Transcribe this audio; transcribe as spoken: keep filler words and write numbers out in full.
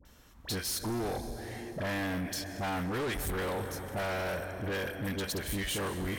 to school, and I'm really thrilled uh, that in just a few short weeks